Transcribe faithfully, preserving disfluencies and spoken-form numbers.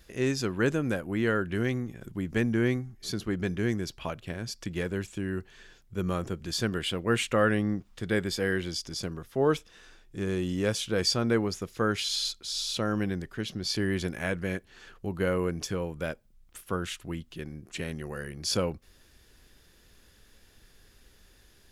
is a rhythm that we are doing, we've been doing since we've been doing this podcast together through the month of December. So we're starting, today this airs is December fourth. Uh, yesterday, Sunday, was the first sermon in the Christmas series, and Advent will go until that first week in January. And so